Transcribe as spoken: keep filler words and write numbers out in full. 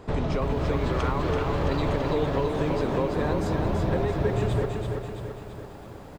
You can juggle things around, and you can hold both things in both hands and make pictures, pictures, pictures.